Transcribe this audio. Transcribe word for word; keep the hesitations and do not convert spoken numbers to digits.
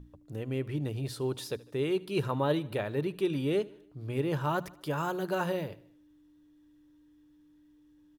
अपने में भी नहीं सोच सकते कि हमारी गैलरी के लिए मेरे हाथ क्या लगा है।